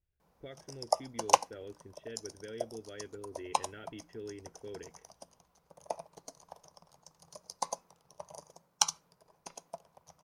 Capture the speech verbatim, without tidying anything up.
Proximal tubule cells can shed with variable viability and not be purely necrotic.